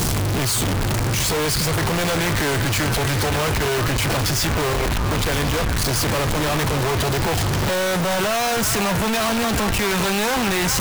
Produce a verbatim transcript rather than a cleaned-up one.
Et tu savais, est-ce que ça fait combien d'années que, que tu es autour du tournoi, que, que tu participes au, au Challenger? C'est pas la première année qu'on voit autour des courses? euh, Bah là, c'est ma première année en tant que runner, mais